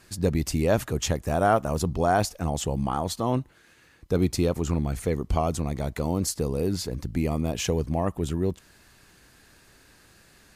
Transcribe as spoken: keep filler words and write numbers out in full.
It's W T F. Go check that out. That was a blast and also a milestone. W T F was one of my favorite pods when I got going, still is. And to be on that show with Mark was a real...